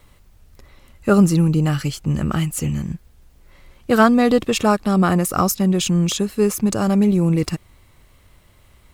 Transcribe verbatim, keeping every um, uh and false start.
Hören Sie nun die Nachrichten im Einzelnen. Iran meldet Beschlagnahme eines ausländischen Schiffes mit einer Million Liter